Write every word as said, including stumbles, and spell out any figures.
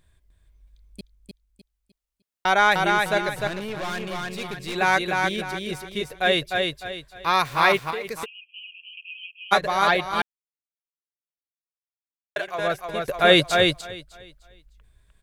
दियारा हिलसक धनी वाणिज्यिक जिलाक बीच स्थित अछि आ हाईटेक बाद आईटी अवस्थित अछि।